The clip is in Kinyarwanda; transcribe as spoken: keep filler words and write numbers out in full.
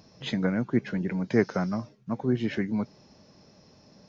inshingano yo kwicungira umutekano no kuba ijisho ry'umutekano